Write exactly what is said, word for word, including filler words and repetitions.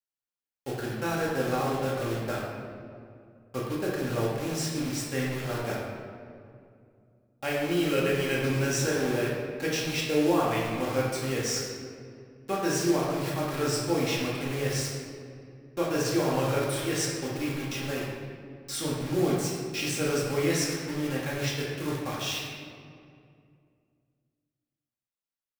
O cântare de laudă a lui David, făcută când l-au prins filistenii la Gat. Ai milă de mine, Dumnezeule, căci niște oameni mă hărțuiesc. Toată ziua îmi fac război și mă chinuiesc. Toată ziua mă hărțuiesc potrivnicii mei. Sunt mulți și se războiesc cu mine ca niște trupași.